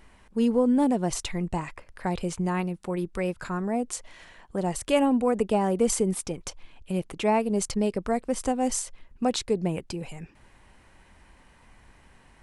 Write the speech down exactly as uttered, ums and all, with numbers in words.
"We will none of us turn back," cried his nine and forty brave comrades. "Let us get on board the galley this instant, and if the dragon is to make a breakfast of us, much good may it do him."